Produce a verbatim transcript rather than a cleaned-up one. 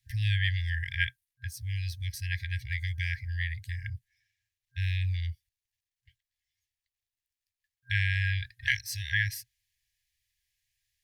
probably be more. It's one of those books that I could definitely go back and read again. Um, and yeah, so I guess